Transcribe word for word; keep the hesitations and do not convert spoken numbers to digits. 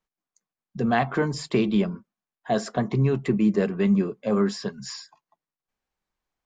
The Macron Stadium has continued to be their venue ever since.